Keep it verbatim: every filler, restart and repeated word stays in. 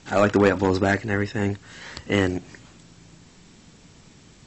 I like the way it blows back and everything. And